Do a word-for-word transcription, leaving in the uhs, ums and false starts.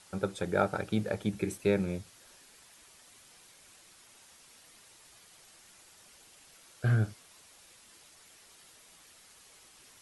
انت بتشجعها فاكيد اكيد كريستيانو يعني.